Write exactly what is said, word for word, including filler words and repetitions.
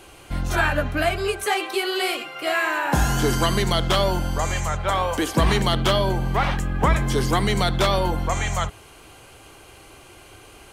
Try to play me, take your lick, God. Just run me my dough, run me my dough. Bitch, run me my dough, run it, run it. Just run me my dough, run me my